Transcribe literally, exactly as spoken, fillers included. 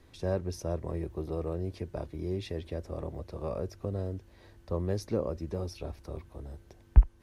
بیشتر به سرمایه گذارانی که بقیه شرکت ها را متقاعد کنند تا مثل آدیداس رفتار کنند.